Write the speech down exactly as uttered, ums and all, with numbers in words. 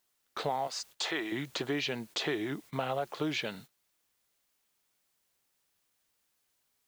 Class two, Division two, Malocclusion.